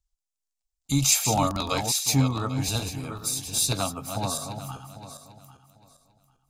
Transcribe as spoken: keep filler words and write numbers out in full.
Each forum elects two representatives to sit on the forum.